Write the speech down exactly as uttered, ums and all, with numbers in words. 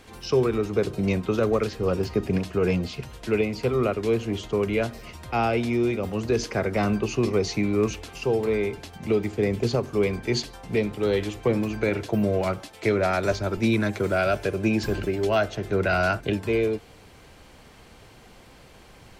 sobre los vertimientos de aguas residuales que tiene Florencia. Florencia a lo largo de su historia ha ido, digamos, descargando sus residuos sobre los diferentes afluentes. Dentro de ellos podemos ver como Quebrada la Sardina, Quebrada la Perdiz, el río Hacha, Quebrada el Dedo.